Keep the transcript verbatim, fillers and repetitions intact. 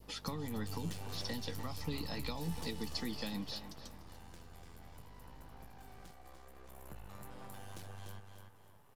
Scoring record stands at roughly a goal every three games.